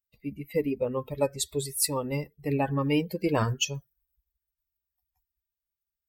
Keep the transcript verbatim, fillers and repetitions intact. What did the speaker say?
differivano per la disposizione dell'armamento di lancio.